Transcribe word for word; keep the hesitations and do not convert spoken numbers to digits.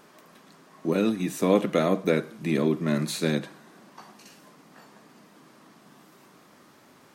Well, he thought about that, the old man said.